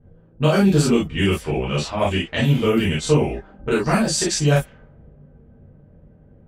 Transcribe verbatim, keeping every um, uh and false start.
Not only does it look beautiful and there's hardly any loading at all, but it ran at sixty F P S.